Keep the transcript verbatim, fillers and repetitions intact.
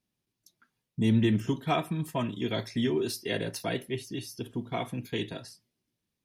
Neben dem Flughafen von Iraklio ist er der zweitwichtigste Flughafen Kretas.